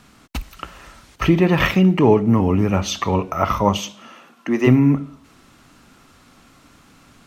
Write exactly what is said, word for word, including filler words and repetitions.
Pryd ydych chi'n dod nôl i'r ysgol achos dwi ddim